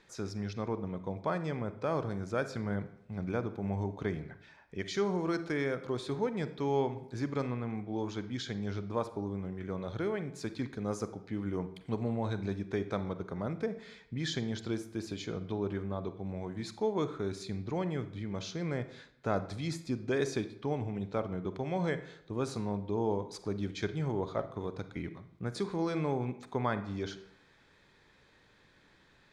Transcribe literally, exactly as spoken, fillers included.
Це з міжнародними компаніями та організаціями для допомоги Україні. Якщо говорити про сьогодні, то зібрано ними було вже більше, ніж два з половиною мільйона гривень. Це тільки на закупівлю допомоги для дітей та медикаменти. Більше, ніж тридцять тисяч доларів на допомогу військових, сім дронів, дві машини та двісті десять тонн гуманітарної допомоги довезено до складів Чернігова, Харкова та Києва. На цю хвилину в команді є